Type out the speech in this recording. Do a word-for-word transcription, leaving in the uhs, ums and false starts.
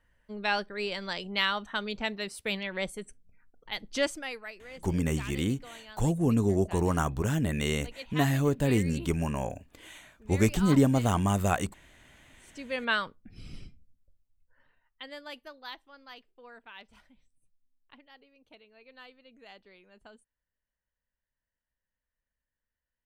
Valkyrie, and like now how many times I've sprained my wrist, it's just my right wrist. kumi na igĩrĩ koguo nĩ gũgũkorwo na mbura nene na heho ĩtarĩ nyingĩ mũno gũgĩkinyeria mathaa ma thaa stupid amount. And then like the left one like four or five times. I'm not even kidding, like I'm not even exaggerating, that's how